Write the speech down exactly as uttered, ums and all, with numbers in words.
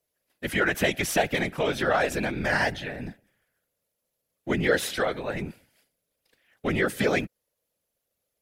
If you were to take a second and close your eyes and imagine when you're struggling, when you're feeling